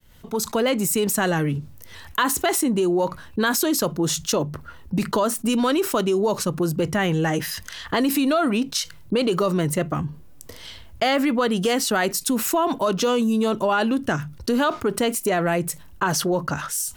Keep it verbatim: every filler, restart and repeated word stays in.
suppose collect the same salary. As person dey work, na so e suppose chop, because the money for the work suppose better in life. And if e no reach, make the government help am. Everybody gets right to form or join union or aluta to help protect their rights as workers.